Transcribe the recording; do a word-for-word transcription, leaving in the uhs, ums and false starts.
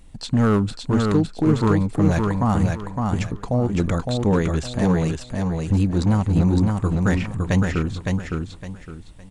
Its nerves it's were nerves still quivering from that crime, that crime which recalled the dark story of his family, and he was not he was not for fresh adventures, ventures, ventures.